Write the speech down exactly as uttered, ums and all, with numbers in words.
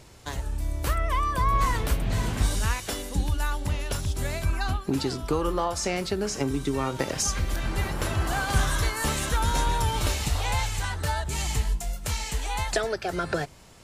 We just go to Los Angeles and we do our best. Don't look at my butt.